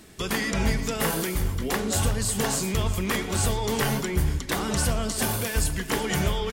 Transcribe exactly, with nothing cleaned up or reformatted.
But it neither thing. Once, twice was enough and it was all in vain. Time starts to pass before you know it.